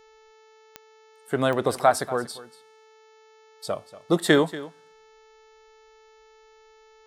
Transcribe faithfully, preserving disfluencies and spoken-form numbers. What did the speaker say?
Familiar with those classic words? So, Luke two.